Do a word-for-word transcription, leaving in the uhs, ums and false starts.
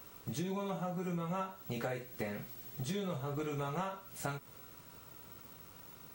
じゅうごの歯車がにかい転、じゅうの歯車がさん